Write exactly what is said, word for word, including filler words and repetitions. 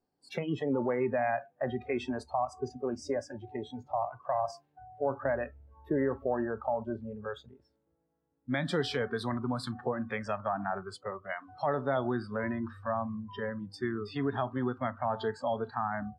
changing the way that education is taught, specifically C S education is taught across four credit, two-year, four-year colleges and universities. Mentorship is one of the most important things I've gotten out of this program. Part of that was learning from Jeremy too. He would help me with my projects all the time.